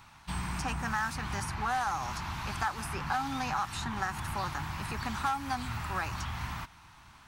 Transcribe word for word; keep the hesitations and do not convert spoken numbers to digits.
take them out of this world if that was the only option left for them. If you can harm them, great.